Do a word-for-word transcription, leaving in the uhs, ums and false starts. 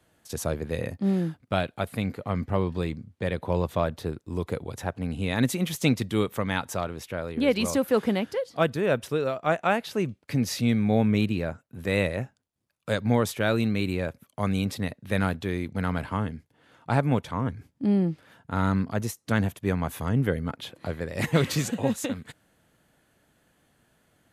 just over there. Mm. But I think I'm probably better qualified to look at what's happening here. And it's interesting to do it from outside of Australia Yeah, as do you well. still feel connected? I do, absolutely. I, I actually consume more media there, uh, more Australian media on the internet than I do when I'm at home. I have more time. Mm. Um, I just don't have to be on my phone very much over there, which is awesome.